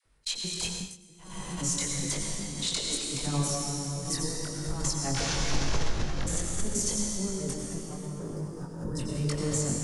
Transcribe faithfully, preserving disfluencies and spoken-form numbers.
She has to finish details as a prospect. I was ready to listen.